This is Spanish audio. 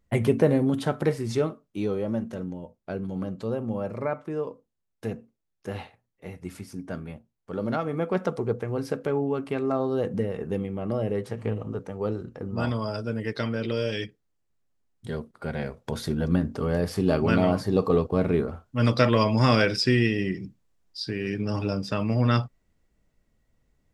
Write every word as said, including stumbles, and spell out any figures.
Hay que tener mucha precisión y obviamente al, mo- al momento de mover rápido te, te- es difícil también. Por lo menos a mí me cuesta porque tengo el C P U aquí al lado de, de- de mi mano derecha, que es donde tengo el, el mouse. Bueno, vas a tener que cambiarlo de ahí. Yo creo, posiblemente. Voy a decirle alguna base y Bueno, lo coloco arriba. bueno, Carlos, vamos a ver si, si nos lanzamos una